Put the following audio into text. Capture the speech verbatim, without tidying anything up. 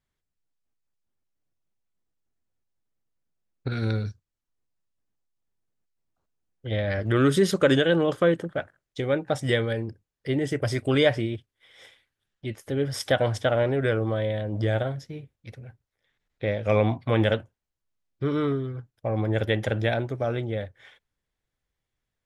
Hmm. Ya, dulu sih suka dengerin lo-fi itu, Kak. Cuman pas zaman ini sih pasti kuliah sih. Gitu, tapi sekarang-sekarang ini udah lumayan jarang sih, gitu kan. Kayak kalau mau nyari, hmm, kalau mau nyerjain kerjaan tuh paling ya